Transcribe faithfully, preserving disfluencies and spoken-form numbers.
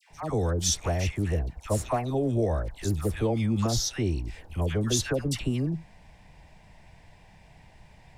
Sword Splash event. The Final War is the film you must see. November seventeenth.